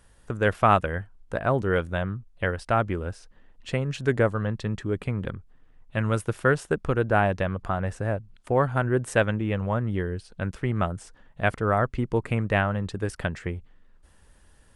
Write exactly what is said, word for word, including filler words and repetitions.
of their father, the elder of them, Aristobulus, changed the government into a kingdom, and was the first that put a diadem upon his head. Four hundred seventy and one years and three months after our people came down into this country,